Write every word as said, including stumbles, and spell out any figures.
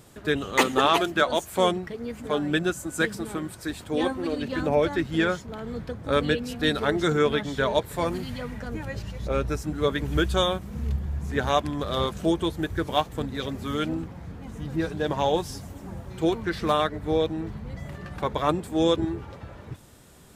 den äh, Namen der Opfer von mindestens sechsundfünfzig Toten und ich bin heute hier äh, mit den Angehörigen der Opfer. Äh, das sind überwiegend Mütter. Sie haben äh, Fotos mitgebracht von ihren Söhnen, die hier in dem Haus totgeschlagen wurden, verbrannt wurden.